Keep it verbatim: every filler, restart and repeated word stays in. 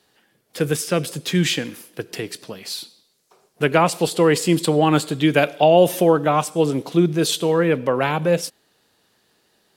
to the substitution that takes place. The gospel story seems to want us to do that. All four gospels include this story of Barabbas.